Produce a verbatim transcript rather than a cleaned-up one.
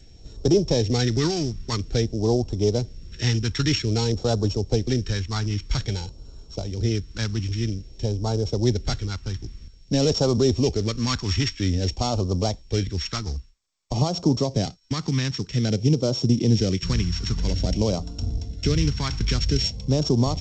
But in Tasmania, we're all one people, we're all together, and the traditional name for Aboriginal people in Tasmania is Pakana. So you'll hear Aborigines in Tasmania, so we're the Pakana people. Now let's have a brief look at what Michael's history as part of the black political struggle. A high school dropout, Michael Mansell came out of university in his early twenties as a qualified lawyer. Joining the fight for justice, Mansell marched